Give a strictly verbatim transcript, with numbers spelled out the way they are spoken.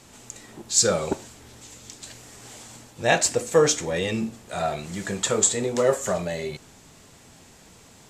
So that's the first way, and um, you can toast anywhere from a